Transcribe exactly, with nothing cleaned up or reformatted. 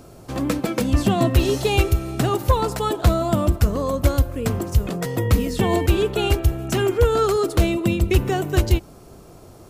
Israel became the firstborn of God the Creator. Israel became the root when we pick up the